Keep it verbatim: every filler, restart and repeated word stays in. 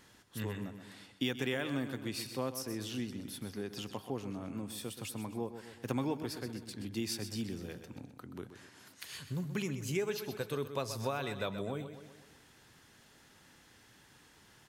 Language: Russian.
условно. Mm-hmm. И это реальная как бы ситуация из жизни. В смысле, это же похоже на ну, все, что, что могло... Это могло происходить. Людей садили за это. Ну, как бы... ну блин, девочку, которую позвали домой...